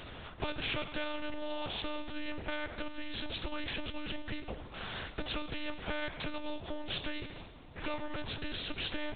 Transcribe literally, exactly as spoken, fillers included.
by the shutdown and loss of the impact of these installations losing people. And so the impact to the local and state governments is substantial.